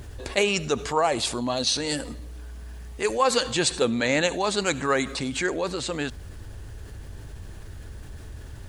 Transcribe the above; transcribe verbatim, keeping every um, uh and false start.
paid the price for my sin. It wasn't just a man. It wasn't a great teacher. It wasn't some